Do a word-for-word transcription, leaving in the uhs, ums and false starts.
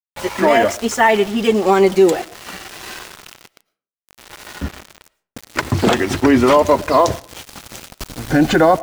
Max decided he didn't want to do it. I can squeeze it off up top, pinch it up,